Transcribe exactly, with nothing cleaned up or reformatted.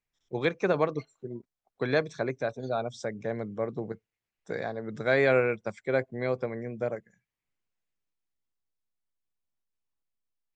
وغير كده برضو الكل- الكلية بتخليك تعتمد على نفسك جامد برضو بت يعني بتغير تفكيرك مية وتمانين درجة.